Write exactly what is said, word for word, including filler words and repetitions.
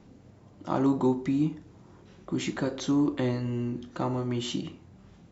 Alu Gobi Kushikatsu and Kamameshi